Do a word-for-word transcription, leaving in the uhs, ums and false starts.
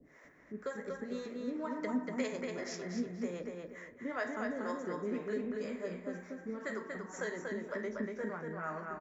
Because actually you want that there, but she she there. Then my father lost the really look at her because he wanted to answer the thing, but then she turned around.